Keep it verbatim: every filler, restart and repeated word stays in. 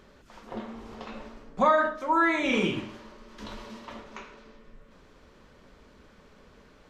Part three.